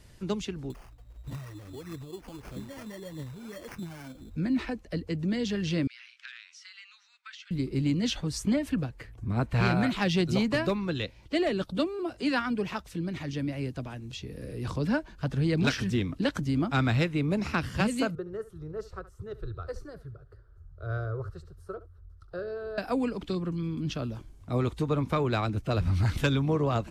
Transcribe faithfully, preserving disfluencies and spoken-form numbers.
عندهمش البول. لا لا ولي ظروفهم لا لا لا لا هي اسمها منحة الإدماج الجامعي. اللي اللي نجحوا السنة في الباك معناتها هي منحة جديدة. القدم لا لا لا القدم إذا عنده الحق في المنحة الجامعية طبعا باش ياخذها خاطر هي مش القديمة القديمة. أما هذه منحة خاصة بالناس اللي نجحت السنة في الباك. السنة في الباك. آه وقتاش تتصرف؟ آه أول أكتوبر إن شاء الله. أول أكتوبر مفولة عند الطلبة معناتها الأمور واضحة.